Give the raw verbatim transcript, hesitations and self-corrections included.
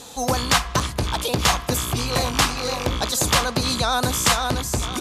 When I, I can't help this feeling. I just wanna be honest, honest.